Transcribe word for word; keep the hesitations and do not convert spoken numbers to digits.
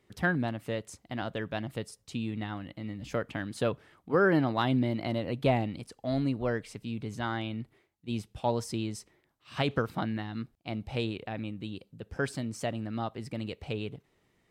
return benefits and other benefits to you now and in, in the short term. So we're in alignment, and it, again, it only works if you design these policies, hyper fund them, and pay. I mean, the the person setting them up is going to get paid